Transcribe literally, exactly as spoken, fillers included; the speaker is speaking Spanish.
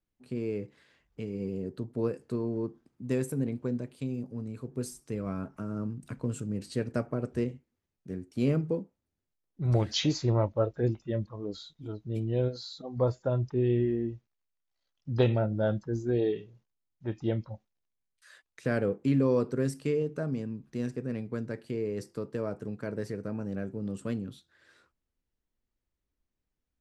que eh, tú, pue- tú debes tener en cuenta que un hijo pues te va a, a consumir cierta parte del tiempo. Muchísima parte del tiempo. Los, los niños son bastante demandantes de, de tiempo. Claro, y lo otro es que también tienes que tener en cuenta que esto te va a truncar de cierta manera algunos sueños.